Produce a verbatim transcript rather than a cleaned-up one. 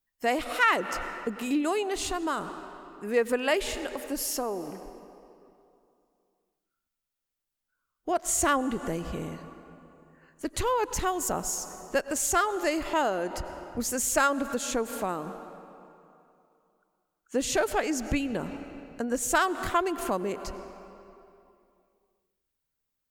They had a Gilui Neshama, the revelation of the soul. What sound did they hear? The Torah tells us that the sound they heard was the sound of the shofar. The shofar is Bina, and the sound coming from it